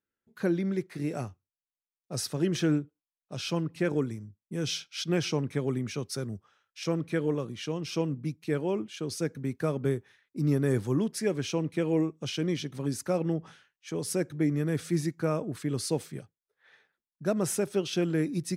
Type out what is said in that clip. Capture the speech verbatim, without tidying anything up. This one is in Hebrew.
קלים לקריאה. הספרים של השון קרולים, יש שני שון קרולים שהוצאנו, שון קרול הראשון, שון בי קרול, שעוסק בעיקר בענייני אבולוציה, ושון קרול השני שכבר הזכרנו, שעוסק בענייני פיזיקה ופילוסופיה. גם הספר של איציק